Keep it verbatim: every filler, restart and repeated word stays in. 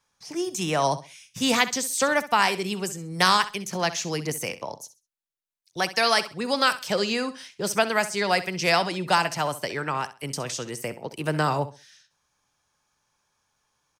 plea deal, he had to certify that he was not intellectually disabled. Like, they're like, we will not kill you. You'll spend the rest of your life in jail, but you got to tell us that you're not intellectually disabled, even though